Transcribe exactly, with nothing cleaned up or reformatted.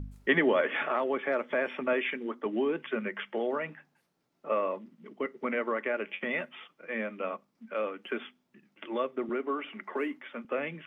anyway, I always had a fascination with the woods and exploring um, wh- whenever I got a chance, and uh, uh, just loved the rivers and creeks and things.